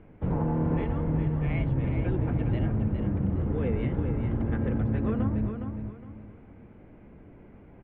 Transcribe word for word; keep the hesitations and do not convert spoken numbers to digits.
Tercera, tercera. Muy bien, muy bien. Hacer pase de cono.